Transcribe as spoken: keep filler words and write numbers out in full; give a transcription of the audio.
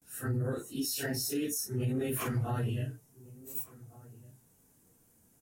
from northeastern states, mainly from Bahia.